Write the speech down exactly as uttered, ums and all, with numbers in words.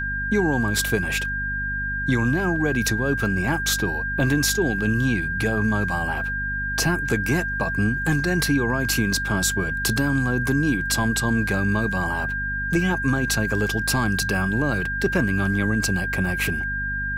You're almost finished. You're now ready to open the App Store and install the new Go mobile app. Tap the Get button and enter your iTunes password to download the new TomTom Go mobile app. The app may take a little time to download, depending on your internet connection.